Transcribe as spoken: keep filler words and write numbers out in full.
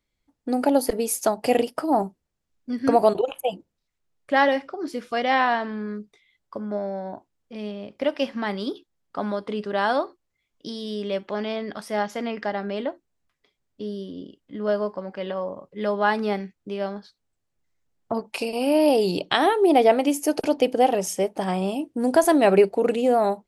Nunca los he visto. Qué rico. Como Ujú. con dulce. Claro, es como si fuera mm, como, eh, creo que es maní, como triturado, y le ponen, o sea, hacen el caramelo y luego como que lo, lo bañan, digamos. Ok. Ah, mira, ya me diste otro tip de receta, ¿eh? Nunca se me habría ocurrido.